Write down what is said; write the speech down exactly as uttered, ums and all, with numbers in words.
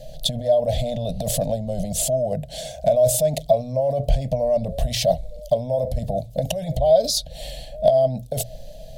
to be able to handle it differently moving forward. And I think a lot of people are under pressure, a lot of people, including players. Um, if